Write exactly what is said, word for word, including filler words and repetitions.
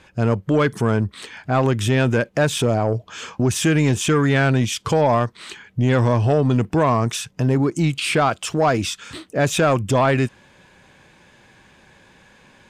and her boyfriend, Alexander Esau, were sitting in Sirianni's car near her home in the Bronx, and they were each shot twice. Esau died at